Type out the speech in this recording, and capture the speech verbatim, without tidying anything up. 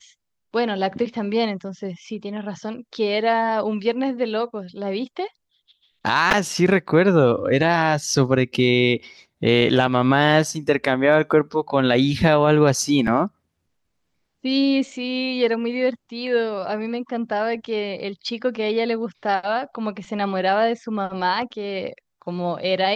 Bueno, la actriz también, entonces sí, tienes razón, que era Un Viernes de Locos, ¿la viste? Ah, sí recuerdo. Era sobre que eh, la mamá se intercambiaba el cuerpo con la hija o algo así, ¿no? Sí, sí, era muy divertido. A mí me encantaba que el chico que a ella le gustaba, como que se enamoraba de su mamá, que como era